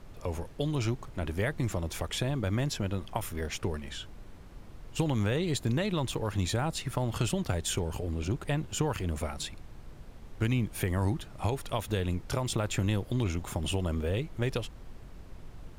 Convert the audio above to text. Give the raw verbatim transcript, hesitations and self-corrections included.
over onderzoek naar de werking van het vaccin bij mensen met een afweerstoornis. ZonMW is de Nederlandse organisatie van gezondheidszorgonderzoek en zorginnovatie. Benien Vingerhoed, hoofdafdeling translationeel onderzoek van ZonMW, weet als